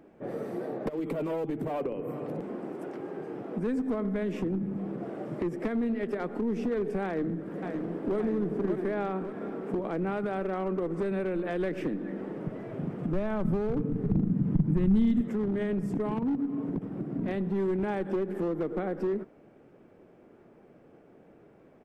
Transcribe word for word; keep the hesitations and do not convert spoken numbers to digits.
that we can all be proud of. This convention is coming at a crucial time when we prepare for another round of general election. Therefore, the need to remain strong and united for the party